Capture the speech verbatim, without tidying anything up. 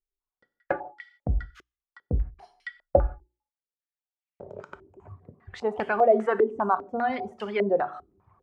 Je laisse la parole à Isabelle Saint-Martin, historienne de l'art.